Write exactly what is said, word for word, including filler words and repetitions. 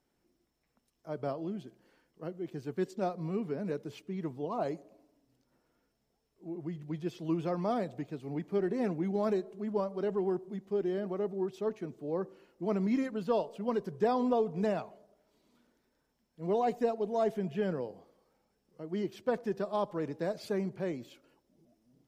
I about lose it, right? Because if it's not moving at the speed of light, we we just lose our minds, because when we put it in, we want it. We want whatever we're, we put in, whatever we're searching for. We want immediate results. We want it to download now. And we're like that with life in general. Right? We expect it to operate at that same pace.